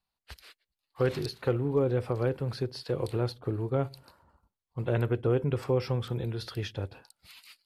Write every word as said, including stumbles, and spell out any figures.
Heute ist Kaluga der Verwaltungssitz der Oblast Kaluga und eine bedeutende Forschungs- und Industriestadt.